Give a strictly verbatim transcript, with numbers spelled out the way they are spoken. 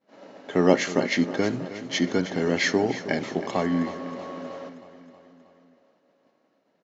Karaage Fried Chicken, Chicken Casserole and Okayu